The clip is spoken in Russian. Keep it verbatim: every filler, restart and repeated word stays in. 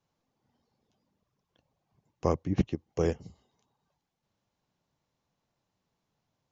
попивки п